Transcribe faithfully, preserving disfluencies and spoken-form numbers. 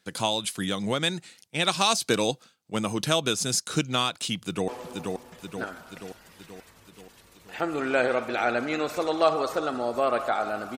the college for young women, and a hospital when the hotel business could not keep the door, the door, the door, the door, the door, the door, the door. Alhamdulillahi Rabbil Alameen wa sallallahu wa sallam wa baraka ala nabi.